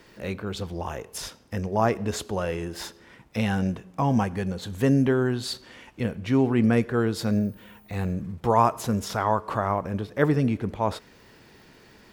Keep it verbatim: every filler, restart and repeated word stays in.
acres of lights and light displays and, oh my goodness, vendors, you know, jewelry makers and, and brats and sauerkraut and just everything you can possibly.